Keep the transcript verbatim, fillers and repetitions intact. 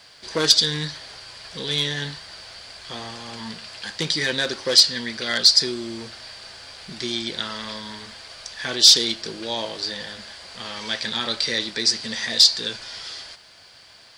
question, Lynn. Um, I think you had another question in regards to the um, how to shade the walls in. Uh, like in AutoCAD, you basically can hatch the